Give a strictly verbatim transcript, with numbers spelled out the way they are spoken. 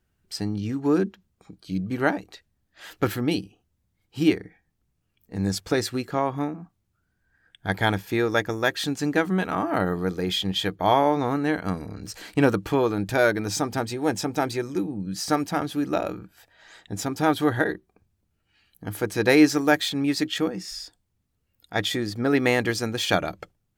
And you would, you'd be right. But for me, here, in this place we call home, I kind of feel like elections and government are a relationship all on their own. You know, the pull and tug and the sometimes you win, sometimes you lose, sometimes we love, and sometimes we're hurt. And for today's election music choice, I choose Millie Manders and the Shut Up